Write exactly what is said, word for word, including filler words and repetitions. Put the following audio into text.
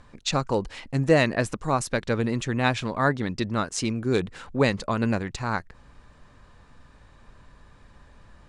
chuckled, and then, as the prospect of an international argument did not seem good, went on another tack.